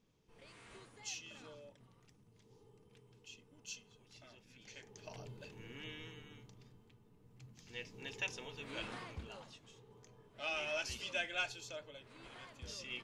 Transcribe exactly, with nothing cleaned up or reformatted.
Ucciso... Ucciso... Ucciso, ucciso ah, che palle. Mm. Nel, nel terzo è molto più bello con Glacius. Ah, la sfida Glacius sarà quella che mi divertirà. Sì.